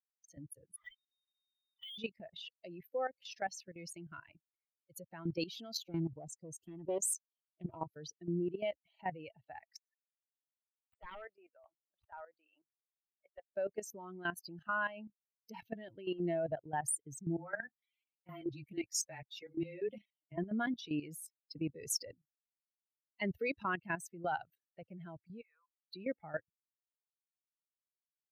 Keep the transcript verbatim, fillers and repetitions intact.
substances. G Kush, a euphoric, stress-reducing high. It's a foundational strain of West Coast cannabis and offers immediate, heavy effects. Sour Diesel, or Sour D. It's a focused, long-lasting high. Definitely know that less is more, and you can expect your mood and the munchies to be boosted. And three podcasts we love that can help you do your part